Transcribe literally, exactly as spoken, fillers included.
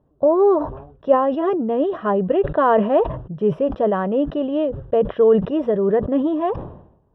ओह, क्या यह नई हाइब्रिड कार है जिसे चलाने के लिए पेट्रोल की ज़रूरत नहीं है?